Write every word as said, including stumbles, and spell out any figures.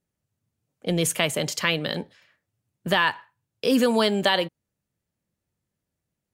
in this case entertainment, that even when that